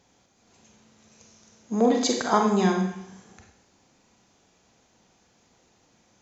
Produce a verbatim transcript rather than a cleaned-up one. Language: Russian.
мультик ам ням